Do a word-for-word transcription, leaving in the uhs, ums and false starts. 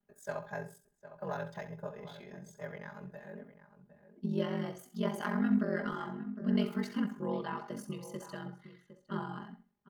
itself has a lot of technical issues every now and then. Every now and then. Yes, yes. I remember um, when they first kind of rolled out this new system, uh,